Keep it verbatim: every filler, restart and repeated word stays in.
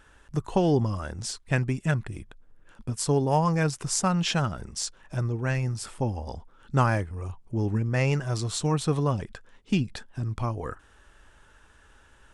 The coal mines can be emptied, but so long as the sun shines and the rains fall, Niagara will remain as a source of light, heat, and power.